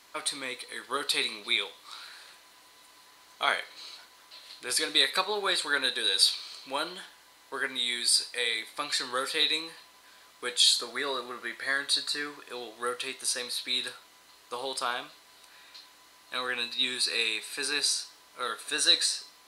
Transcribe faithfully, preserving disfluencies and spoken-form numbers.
How to make a rotating wheel. Alright, there's going to be a couple of ways we're going to do this. One, we're going to use a function rotating, which the wheel it will be parented to. It will rotate the same speed the whole time. And we're going to use a physics or physics